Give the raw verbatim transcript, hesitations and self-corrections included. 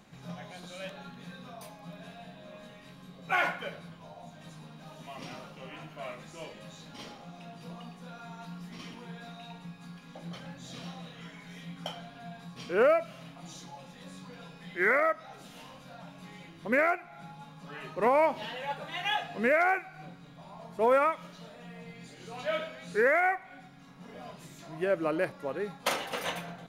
Back there! Come on now, let's go. Easy fire, let's go. Yep. Yep. Kom igen. Bra. Kom igen. Så ja. Yep. Jävla lätt var det.